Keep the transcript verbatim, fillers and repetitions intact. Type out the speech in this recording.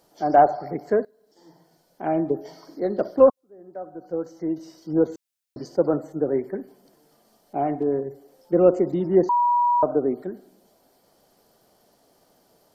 and as predicted. And end up close to the end of the third stage, we were seeing disturbance in the vehicle, and uh, there was a deviation of the vehicle.